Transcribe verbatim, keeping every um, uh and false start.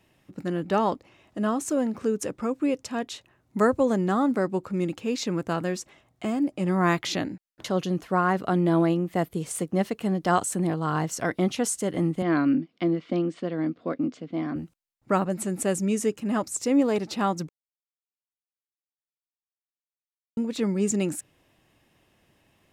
with an adult and also includes appropriate touch, verbal and nonverbal communication with others, and interaction. Children thrive on knowing that the significant adults in their lives are interested in them and the things that are important to them. Robinson says music can help stimulate a child's language and reasoning.